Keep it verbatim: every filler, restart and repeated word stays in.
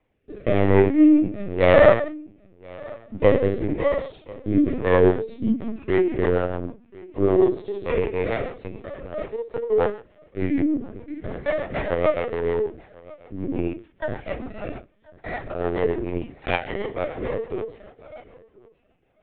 And yeah, but I think you can know, you can create your um, rules to say, yeah, I think that you need uh, need